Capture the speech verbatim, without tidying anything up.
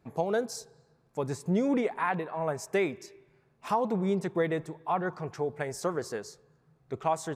components for this newly added online state, how do we integrate it to other control plane services? The cluster